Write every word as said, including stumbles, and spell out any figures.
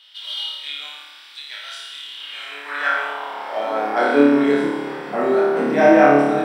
আয়োজন কৰি আছোঁ আৰু এতিয়া আমি আনুষ্ঠানিক